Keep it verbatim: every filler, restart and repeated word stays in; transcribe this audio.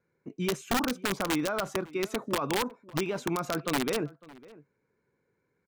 Y es su responsabilidad hacer que ese jugador llegue a su más alto nivel.